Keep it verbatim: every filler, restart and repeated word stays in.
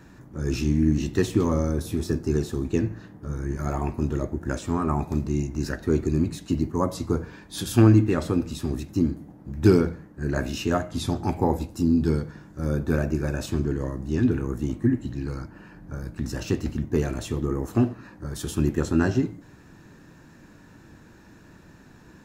Euh, J'étais sur, euh, sur cette terrasse ce week-end, euh, à la rencontre de la population, à la rencontre des, des acteurs économiques. Ce qui est déplorable, c'est que ce sont les personnes qui sont victimes de euh, la vie chère, qui sont encore victimes de, euh, de la dégradation de leurs biens, de leurs véhicules qu'ils euh, qu'ils achètent et qu'ils payent à la sueur de leur front. Euh, ce sont des personnes âgées.